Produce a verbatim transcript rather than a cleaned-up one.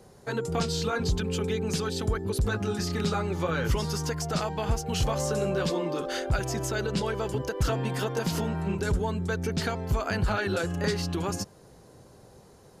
Eine Punchline stimmt schon gegen solche Wackos Battle, ich gelangweilt. Frontest Texte, aber hast nur Schwachsinn in der Runde. Als die Zeile neu war, wurde der Trabi grad erfunden. Der One Battle Cup war ein Highlight, echt, du hast